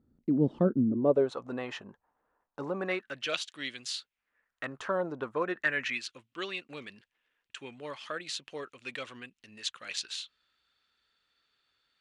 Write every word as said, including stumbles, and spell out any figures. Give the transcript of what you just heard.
It will hearten the mothers of the nation, eliminate a just grievance, and turn the devoted energies of brilliant women to a more hearty support of the government in this crisis.